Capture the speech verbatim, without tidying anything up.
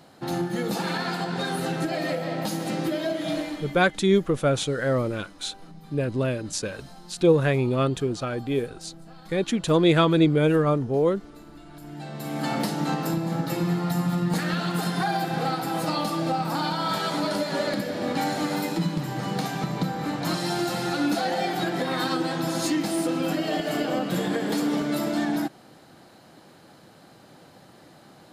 But back to you, Professor Aronnax, Ned Land said, still hanging on to his ideas. Can't you tell me how many men are on board?